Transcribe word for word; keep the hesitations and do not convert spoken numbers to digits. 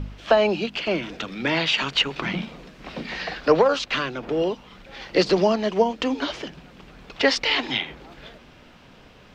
thing he can to mash out your brain. The worst kind of bull is the one that won't do nothing. Just stand there.